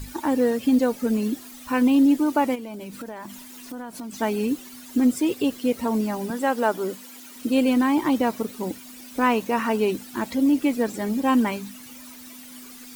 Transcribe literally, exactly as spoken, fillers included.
आरो हिन्जावफोरनि फारनैनिबो बादायलायनायफोरा सरासनस्रायै मोनसे एखे थावनियावनो जाब्लाबो गेलेनाय आयदाफोरखौ फ्राय गाहायै आथोननि गेजेरजों राननाय